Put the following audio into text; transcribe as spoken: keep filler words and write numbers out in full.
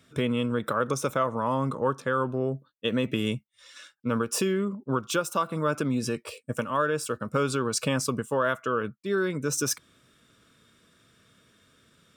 opinion, regardless of how wrong or terrible it may be. Number two, we're just talking about the music. If an artist or composer was canceled before, after, or during this discussion,